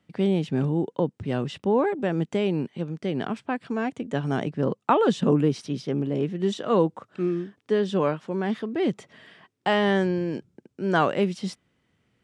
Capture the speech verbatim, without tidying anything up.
Ik weet niet eens meer hoe op jouw spoor. Ik ben meteen, ik heb meteen een afspraak gemaakt. Ik dacht, nou, ik wil alles holistisch in mijn leven. Dus ook mm. de zorg voor mijn gebit. En nou, eventjes